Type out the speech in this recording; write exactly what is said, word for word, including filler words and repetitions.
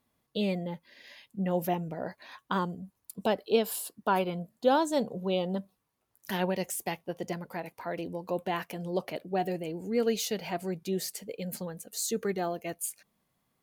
in November. Um, but if Biden doesn't win, I would expect that the Democratic Party will go back and look at whether they really should have reduced the influence of superdelegates